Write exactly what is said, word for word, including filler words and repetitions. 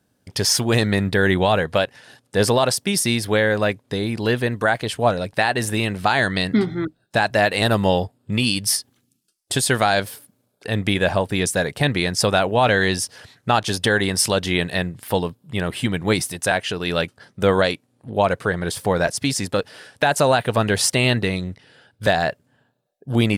to swim in dirty water. But there's a lot of species where like they live in brackish water. Like that is the environment mm-hmm. that that animal needs to survive and be the healthiest that it can be. And so that water is not just dirty and sludgy and, and full of, you know, human waste. It's actually like the right water parameters for that species. But that's a lack of understanding that we need